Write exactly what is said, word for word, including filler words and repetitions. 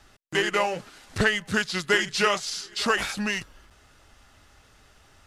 They don't paint pictures, they just trace me.